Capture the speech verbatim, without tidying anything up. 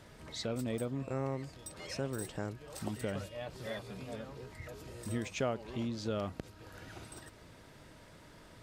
Seven, eight of them? Um, seven or ten. Okay. Here's Chuck. He's uh,